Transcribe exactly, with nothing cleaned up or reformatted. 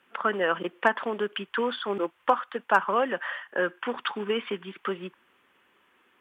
preneurs. Les patrons d'hôpitaux sont nos porte-parole pour trouver ces dispositifs.